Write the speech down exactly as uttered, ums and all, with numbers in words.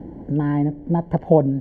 นายณัฐพล